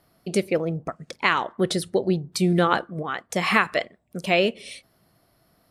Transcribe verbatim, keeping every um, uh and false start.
to feeling burnt out, which is what we do not want to happen. Okay.